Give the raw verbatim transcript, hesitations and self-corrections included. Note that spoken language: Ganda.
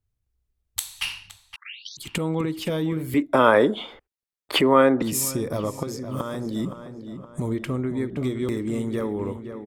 Ekitongole kya U V I kiwandiise abakozi bangi mu bitundu by'ebyenjawulo.